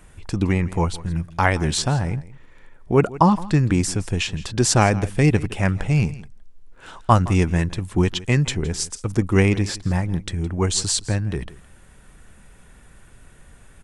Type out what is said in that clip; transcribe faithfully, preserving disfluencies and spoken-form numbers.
to the reinforcement of either side would often be sufficient to decide the fate of a campaign, on the event of which interests of the greatest magnitude were suspended.